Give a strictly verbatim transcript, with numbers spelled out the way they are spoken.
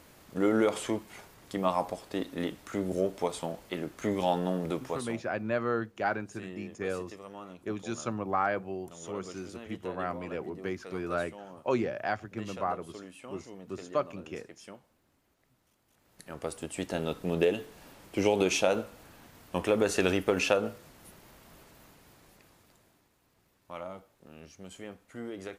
le leurre souple qui m'a rapporté les plus gros poissons et le plus grand nombre de poissons. I never got into the details. It was just some reliable sources of people around me that were basically like, oh yeah, African Bambata was, was, was fucking kids. Et on passe tout de suite à notre modèle, toujours de shad. Donc là, bah, c'est le Ripple Shad. Voilà, je me souviens plus exactement.